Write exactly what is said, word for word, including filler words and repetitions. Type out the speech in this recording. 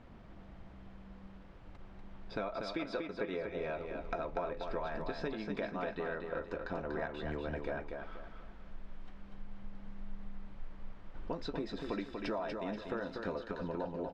So I've speeded up the video here uh, while it's drying, just so you can get an idea of the kind of reaction you're going to get. Once a piece is fully dry, the interference colours become a lot more